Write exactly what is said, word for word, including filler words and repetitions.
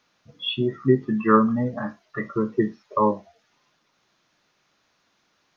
She flew to Germany as a decorative doll.